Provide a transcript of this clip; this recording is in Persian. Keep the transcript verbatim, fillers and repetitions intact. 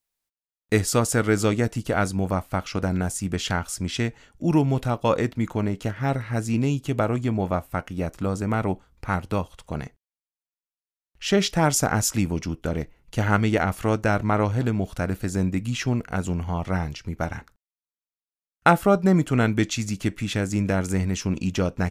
احساس رضایتی که از موفق شدن نصیب شخص میشه او رو متقاعد میکنه که هر هزینه‌ای که برای موفقیت لازمه رو پرداخت کنه. شش ترس اصلی وجود داره که همه افراد در مراحل مختلف زندگیشون از اونها رنج میبرن. افراد نمیتونن به چیزی که پیش از این در ذهنشون ایجاد